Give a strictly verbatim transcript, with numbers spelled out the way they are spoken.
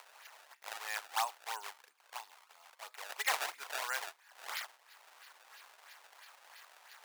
and then out for release. Oh my God. Okay, I think I hate this already.